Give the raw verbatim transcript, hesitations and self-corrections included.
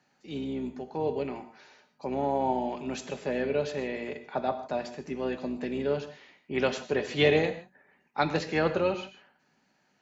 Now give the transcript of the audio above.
y un poco, bueno, cómo nuestro cerebro se adapta a este tipo de contenidos y los prefiere antes que otros